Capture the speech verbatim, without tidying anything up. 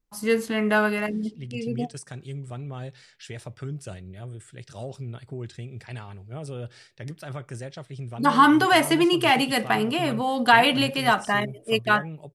Oxygenzylinder वगैरह legitimiert ist, kann irgendwann mal schwer verpönt sein. Ja, vielleicht rauchen, Alkohol trinken, keine Ahnung. Ja, also da gibt es einfach gesellschaftlichen Wandel. हम तो वैसे भी नहीं carry कर पाएंगे, वो गाइड लेके जाता है एक आध